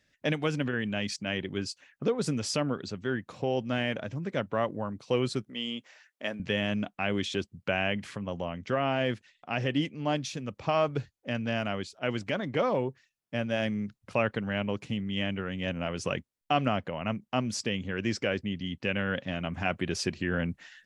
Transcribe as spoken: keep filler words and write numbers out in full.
And it wasn't a very nice night. It was, although it was in the summer, it was a very cold night. I don't think I brought warm clothes with me. And then I was just bagged from the long drive. I had eaten lunch in the pub, and then I was, I was going to go. And then Clark and Randall came meandering in, and I was like, I'm not going. I'm I'm staying here. These guys need to eat dinner, and I'm happy to sit here and